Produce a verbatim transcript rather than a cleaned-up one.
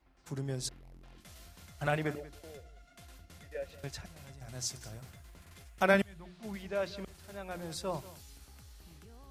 부르면서 하나님의 높고 위대하심을 찬양하지 않았을까요? 하나님의 높고 위대하심을 찬양하면서